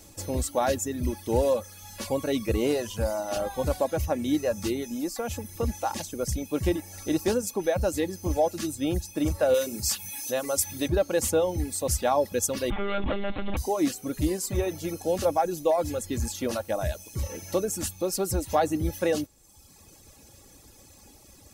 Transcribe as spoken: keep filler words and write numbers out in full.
com os quais ele lutou contra a igreja, contra a própria família dele, e isso eu acho fantástico, assim, porque ele, ele fez as descobertas dele por volta dos vinte, trinta anos, né, mas devido à pressão social, pressão da igreja, ficou isso, porque isso ia de encontro a vários dogmas que existiam naquela época, todas essas, todas as coisas quais ele enfrentou